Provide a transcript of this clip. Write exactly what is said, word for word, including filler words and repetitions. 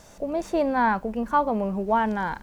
กูไม่ชินอ่ะกูกินข้าวกับมึงทุกวันอ่ะ